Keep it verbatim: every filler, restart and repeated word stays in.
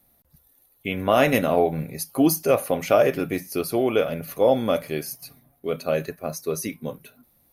In meinen Augen ist Gustav vom Scheitel bis zur Sohle ein frommer Christ, urteilte Pastor Sigmund.